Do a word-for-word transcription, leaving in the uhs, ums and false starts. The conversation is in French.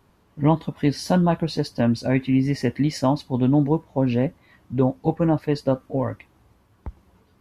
L'entreprise Sun Microsystems a utilisé cette licence pour de nombreux projets, dont OpenOffice dot org.